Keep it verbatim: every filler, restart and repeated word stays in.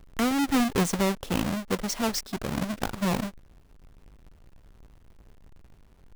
Alan found Isabel King with his housekeeper when he got home.